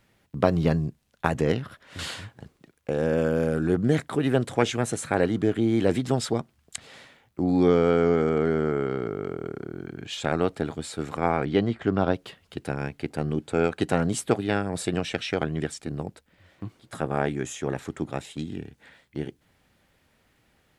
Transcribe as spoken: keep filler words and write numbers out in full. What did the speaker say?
Banyan Ader. Mmh. Euh, le mercredi vingt-trois juin, ça sera à la librairie La Vie devant soi, où euh, Charlotte, elle recevra Yannick Lemarec, qui est un, qui est un auteur, qui est un historien, enseignant-chercheur à l'Université de Nantes, mmh. qui travaille sur la photographie. Et, et